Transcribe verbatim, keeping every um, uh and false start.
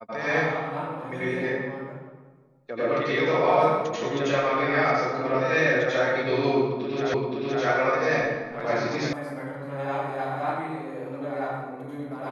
आते हैं हम मिलके। चलो ठीक है, तो और छोटू चाय मांगेंगे, आज सबको बुलाते हैं, चाय की दो दो दो दो दो चाय बनाते हैं। भाई जी से मैटर थोड़ा यार यार यार भी मतलब यार मुझे भी